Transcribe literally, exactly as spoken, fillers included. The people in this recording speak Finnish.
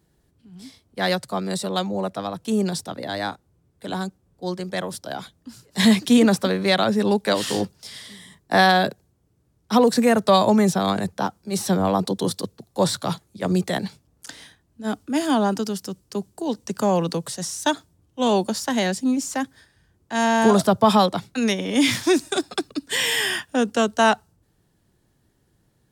mm-hmm. ja jotka on myös jollain muulla tavalla kiinnostavia ja kyllähän kultin perustaja kiinnostavin vieraisiin lukeutuu. Ö, haluatko kertoa omin sanoin, että missä me ollaan tutustuttu, koska ja miten? No mehän ollaan tutustuttu kulttikoulutuksessa Loukossa Helsingissä. Ää... Kuulostaa pahalta. Niin. tota,